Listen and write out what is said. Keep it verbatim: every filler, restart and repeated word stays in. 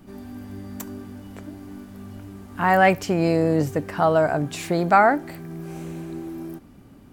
I like to use the color of tree bark.